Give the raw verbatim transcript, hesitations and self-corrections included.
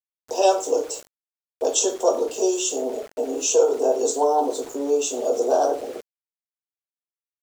pamphlet by Chick Publication, and he showed that Islam was a creation of the Vatican.